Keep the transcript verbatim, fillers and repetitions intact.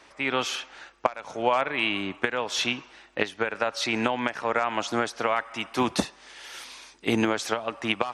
Tiros para jugar, y, pero sí, es verdad, si no mejoramos nuestra actitud y nuestro altibajo,